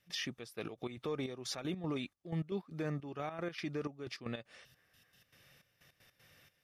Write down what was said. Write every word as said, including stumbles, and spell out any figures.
și peste locuitorii Ierusalimului un duh de îndurare și de rugăciune.